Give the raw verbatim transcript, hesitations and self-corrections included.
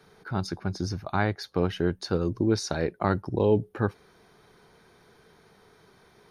Consequences of eye exposure to Lewisite are globe perforation.